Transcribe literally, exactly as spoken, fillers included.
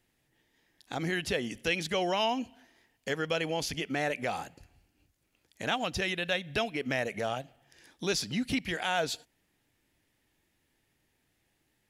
I'm here to tell you, things go wrong, everybody wants to get mad at God. And I want to tell you today, don't get mad at God. Listen, you keep your eyes